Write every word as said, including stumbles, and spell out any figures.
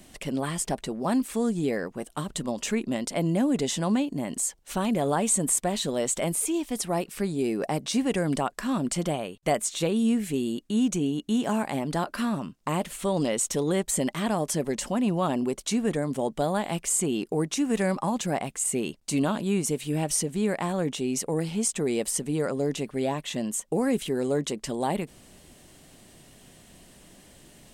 can last up to one full year with optimal treatment and no additional maintenance. Find a licensed specialist and see if it's right for you at Juvederm dot com today. That's J U V E D E R M dot com. Add fullness to lips in adults over twenty-one with Juvederm Volbella X C or Juvederm Ultra X C. Do not use if you have severe allergies or a history of severe allergic reactions, or if you're allergic to lidocaine.